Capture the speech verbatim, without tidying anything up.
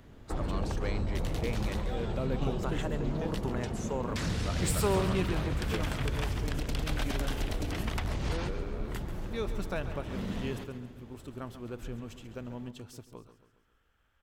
Mutta hänen murtuneet sormensa... Nie wiem, bo przeczytam sobie... Ja już przestałem patrzeć, gdzie jestem, po prostu gram sobie dla przyjemności i w danym momencie chcę w